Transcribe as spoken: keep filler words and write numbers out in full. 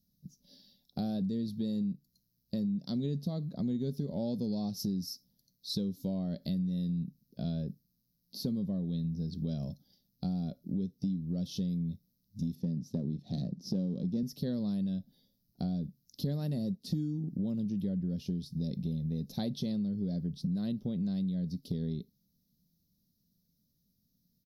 Uh, there's been, and I'm going to talk, I'm going to go through all the losses so far, and then uh, some of our wins as well, uh, with the rushing defense that we've had. So against Carolina, uh, Carolina had two hundred-yard rushers that game. They had Ty Chandler, who averaged nine point nine yards a carry.